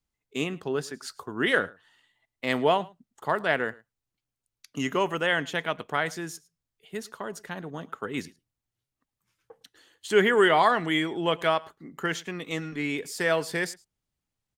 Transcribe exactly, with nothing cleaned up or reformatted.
in Pulisic's career. And, well, Card Ladder, you go over there and check out the prices. His cards kind of went crazy. So here we are, and we look up, Christian, in the sales history.